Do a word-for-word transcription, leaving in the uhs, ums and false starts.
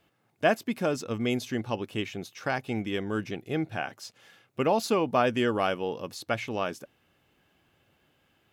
That's because of mainstream publications tracking the emergent impacts, but also by the arrival of specialized